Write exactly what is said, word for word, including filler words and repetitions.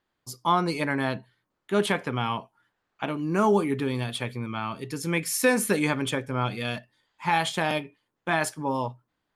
on the internet. Go check them out. I don't know what you're doing not checking them out. It doesn't make sense that you haven't checked them out yet. Hashtag basketball